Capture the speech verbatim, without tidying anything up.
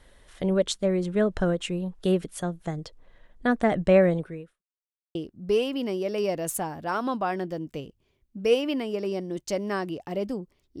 in which there is real poetry, gave itself vent, not that barren grief. ಬೇವಿನ ಎಲೆಯ ರಸ ರಾಮಬಾಣದಂತೆ ಬೇವಿನ ಎಲೆಯನ್ನು ಚೆನ್ನಾಗಿ ಅರೆದು